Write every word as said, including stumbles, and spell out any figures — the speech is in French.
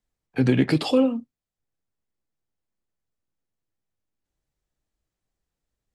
Il n'y en a que trois là.